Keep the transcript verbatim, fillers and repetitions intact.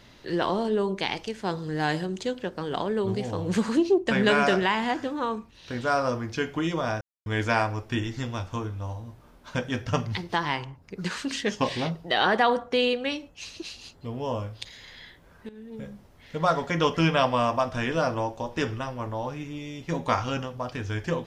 lỗ luôn cả cái phần lời hôm trước rồi còn lỗ luôn Đúng cái rồi. phần vốn tùm Thành lum ra- tùm la hết đúng không? Thành ra là mình chơi quỹ mà người già một tí nhưng mà thôi nó yên tâm. An toàn. Đúng rồi. Sợ lắm. Đỡ đau tim ấy. Đúng rồi. Thế bạn có kênh đầu tư nào mà bạn thấy là nó có tiềm năng và nó hi- hiệu quả hơn không? Bạn có thể giới thiệu